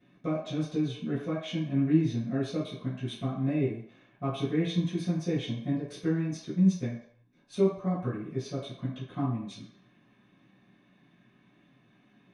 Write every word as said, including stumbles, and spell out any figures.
But just as reflection and reason are subsequent to spontaneity, observation to sensation, and experience to instinct, so property is subsequent to communism.